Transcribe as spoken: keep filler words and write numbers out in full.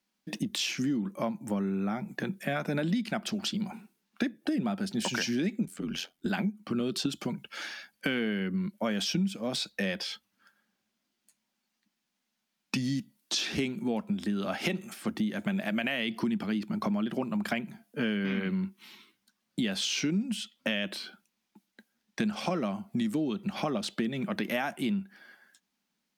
i tvivl om, hvor lang den er. Den er lige knap to timer. Det, det er en meget passende. Jeg synes okay. ikke, den føles lang på noget tidspunkt. Øhm, og jeg synes også, at de ting, hvor den leder hen, fordi at man, at man er ikke kun i Paris, man kommer lidt rundt omkring. Øhm, mm. Jeg synes, at den holder niveauet, den holder spænding, og det er en